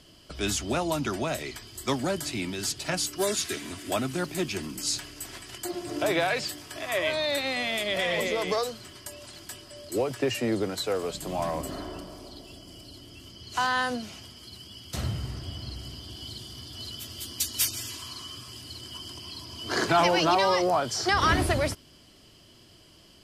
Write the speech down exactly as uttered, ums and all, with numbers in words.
Is well underway. The red team is test roasting one of their pigeons. Hey guys. Hey. Hey. What's up, brother? What dish are you gonna serve us tomorrow? Um. No, okay, wait, not all at once. No, honestly, we're.